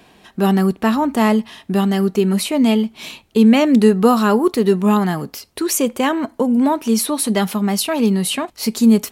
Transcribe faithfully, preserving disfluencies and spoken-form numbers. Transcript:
burn-out parental, burn-out émotionnel et même de bore-out, de brown-out. Tous ces termes augmentent les sources d'informations et les notions, ce qui n'aide